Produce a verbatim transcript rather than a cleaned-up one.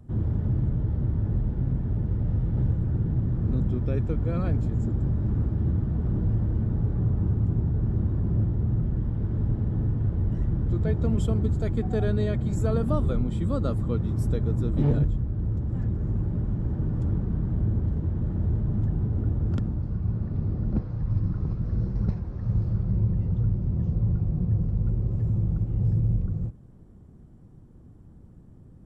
No tutaj to galancie, co ty? Tutaj to muszą być takie tereny jakieś zalewowe, musi woda wchodzić z tego co widać.